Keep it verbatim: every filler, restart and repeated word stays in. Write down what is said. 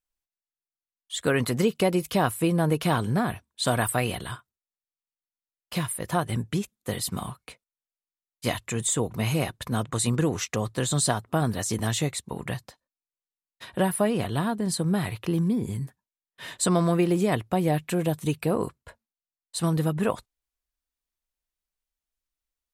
Ska du inte dricka ditt kaffe innan det kallnar, sa Rafaela. Kaffet hade en bitter smak. Gertrud såg med häpnad på sin brorsdotter som satt på andra sidan köksbordet. Rafaela hade en så märklig min, som om hon ville hjälpa Gertrud att dricka upp, som om det var brott.